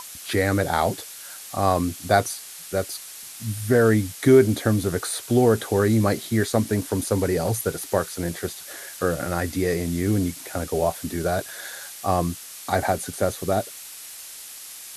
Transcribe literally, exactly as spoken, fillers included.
jam it out. Um, that's that's very good in terms of exploratory. You might hear something from somebody else that it sparks an interest or an idea in you, and you can kind of go off and do that. Um, I've had success with that.